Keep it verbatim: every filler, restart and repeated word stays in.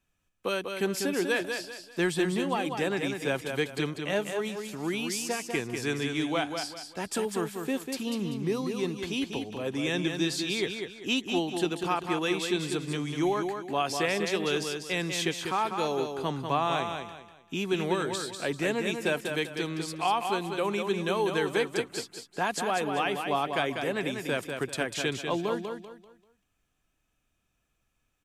But, but consider, consider this. this. There's, There's a new identity, identity theft, theft victim every three seconds in the U S That's, That's over fifteen million people by the end of this year, equal to the populations of New York, Los Angeles, and Chicago combined. Even worse, identity theft victims often don't even know they're victims. That's why LifeLock Identity Theft Protection Alert